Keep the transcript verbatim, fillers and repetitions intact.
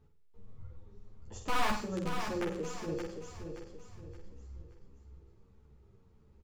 Что сегодня посоветуешь съесть?